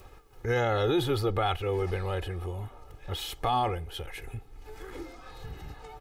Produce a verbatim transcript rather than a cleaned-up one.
Yeah, this is the battle we've been waiting for. A sparring session.